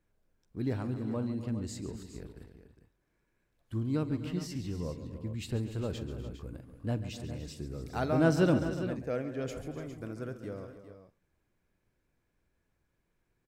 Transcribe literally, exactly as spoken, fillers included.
ولی همه دنبال اینه که مسی افت کرده. دنیا به کسی جواب میده که بیشترین تلاشو داره میکنه، نه بیشترین استعداد. به نظرم مهدی طارمی جاش خوبه به نظرت یا